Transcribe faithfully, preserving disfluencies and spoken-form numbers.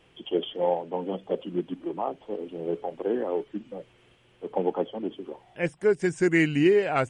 situation, dans un statut de diplomate, je ne répondrai à aucune convocation de ce genre. Est-ce que ce serait lié à